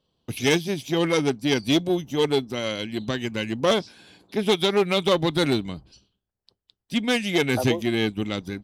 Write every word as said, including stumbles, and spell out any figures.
σχέσεις και όλα δελτία τύπου και όλα τα λοιπά και τα λοιπά και στο τέλος να το αποτέλεσμα. Τι μένει για εσέ, κύριε Ντουλάτε?